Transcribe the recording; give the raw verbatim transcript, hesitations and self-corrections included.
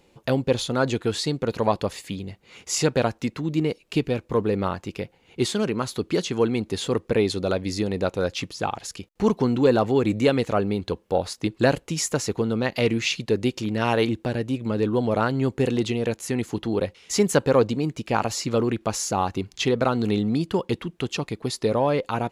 È un personaggio che ho sempre trovato affine, sia per attitudine che per problematiche, e sono rimasto piacevolmente sorpreso dalla visione data da Chip Zdarsky. Pur con due lavori diametralmente opposti, l'artista secondo me è riuscito a declinare il paradigma dell'uomo ragno per le generazioni future, senza però dimenticarsi i valori passati, celebrandone il mito e tutto ciò che questo eroe ha